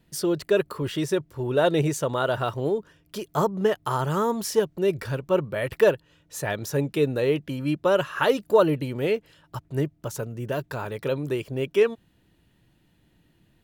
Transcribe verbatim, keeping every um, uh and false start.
सोचकर खुशी से फूला नहीं समा रहा हूँ कि अब मैं आराम से अपने घर पर बैठकर सैमसंग के नए टीवी पर हाई क्वालिटी में अपने पसंदीदा कार्यक्रम देखने के